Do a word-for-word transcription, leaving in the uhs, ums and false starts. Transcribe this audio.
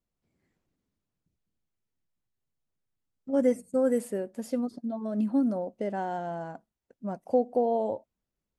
そうです、そうです。私もその日本のオペラ、まあ、高校